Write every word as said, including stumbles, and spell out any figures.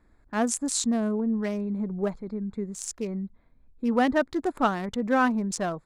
As the snow and rain had wetted him to the skin, he went up to the fire to dry himself,